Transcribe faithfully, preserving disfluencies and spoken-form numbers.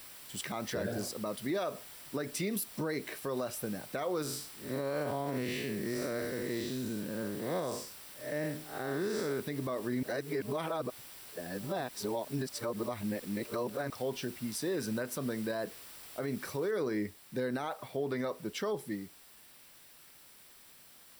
whose contract yeah. is about to be up, like teams break for less than that. That was. And I think about reading. I get a lot about that. So often this culture piece is, and that's something that, I mean, clearly they're not holding up the trophy.